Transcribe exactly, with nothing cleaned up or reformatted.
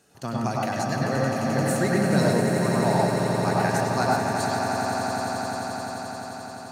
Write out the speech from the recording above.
On Podcast Network, and freely available on all podcast platforms.